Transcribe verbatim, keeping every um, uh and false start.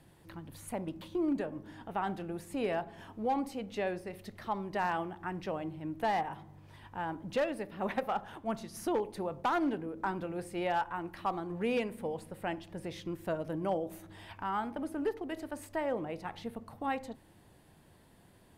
kind of semi-kingdom of Andalusia, wanted Joseph to come down and join him there. Um, Joseph, however, wanted Soult to abandon Andalusia and come and reinforce the French position further north. And there was a little bit of a stalemate, actually, for quite a